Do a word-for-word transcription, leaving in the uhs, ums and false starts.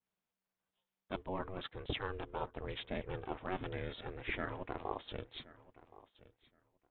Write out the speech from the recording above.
The board was concerned about the restatement of revenues in the shareholder lawsuits.